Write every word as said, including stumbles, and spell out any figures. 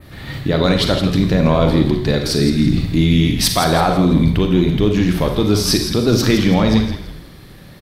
E agora a gente está com trinta e nove botecos aí, e espalhado em, todo, em todos os de fora, todas, todas as regiões.